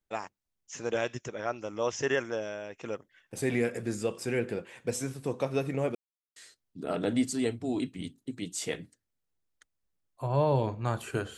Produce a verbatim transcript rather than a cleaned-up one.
لا، السيناريوهات دي بتبقى جامده، اللي هو سيريال كيلر. سيريال بالظبط، سيريال كده. بس انت توقعت دلوقتي ان هو هيبقى呃，人力资源部一笔一笔钱，哦，那确实。